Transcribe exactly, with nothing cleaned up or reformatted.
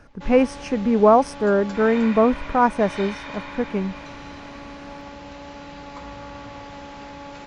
The paste should be well stirred during both processes of cooking.